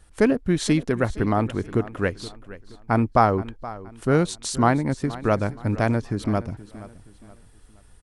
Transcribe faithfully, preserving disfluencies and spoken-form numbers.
Philip received the reprimand with good grace, and bowed, first smiling at his brother and then at his mother.